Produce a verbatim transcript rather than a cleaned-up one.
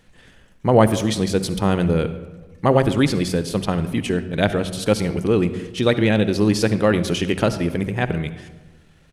My wife has recently said sometime in the My wife has recently said sometime in the future, and after us discussing it with Lily, she'd like to be added as Lily's second guardian so she'd get custody if anything happened to me.